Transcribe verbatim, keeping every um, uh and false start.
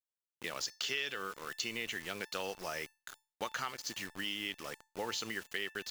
you know, as a kid or, or a teenager, young adult, like, what comics did you read? Like, what were some of your favorites?